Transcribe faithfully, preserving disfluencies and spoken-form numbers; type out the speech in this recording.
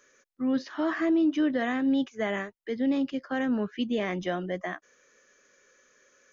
روزها همین جور دارن میگذرن بدون اینکه کار مفیدی انجام بدم.